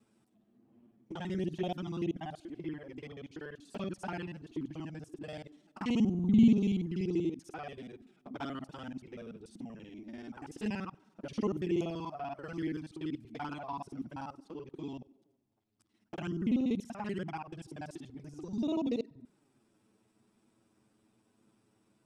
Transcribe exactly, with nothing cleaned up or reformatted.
My name is Jeff, and I'm a lead pastor here at Gateway Church. So excited that you joined us today. I'm really, really excited about our time together this morning. And I sent out a short video uh, earlier this week. You got it awesome. It was really cool. But I'm really excited about this message because it's a little bit